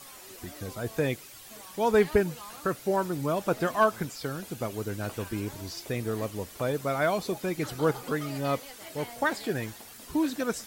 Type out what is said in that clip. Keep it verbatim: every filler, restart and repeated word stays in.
because I think, well, they've been performing well, but there are concerns about whether or not they'll be able to sustain their level of play. But I also think it's worth bringing up or questioning who's going to